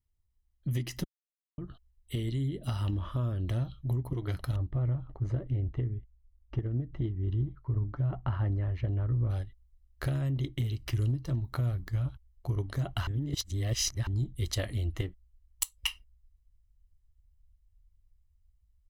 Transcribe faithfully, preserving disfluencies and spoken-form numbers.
Victor eri aha muhanda gurikuruga Kampala kuza Entebbe, kilomita ibiri kuruga aha nyanja Nalubaale kandi eri kilomita mukaaga kuruga aha kyaro ekya Entebbe.